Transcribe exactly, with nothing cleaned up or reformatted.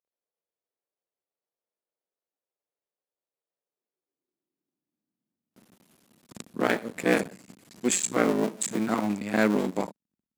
Right, okay. Which is why we're up to now on the air robot.